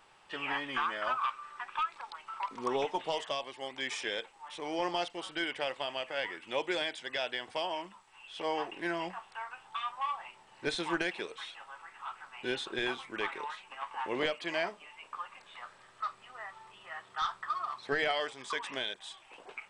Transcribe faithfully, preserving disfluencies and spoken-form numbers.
Send me an email. The local post office won't do shit. So what am I supposed to do to try to find my package? Nobody will answer the goddamn phone. So, you know, this is ridiculous. This is ridiculous. What are we up to now? Three hours and six minutes.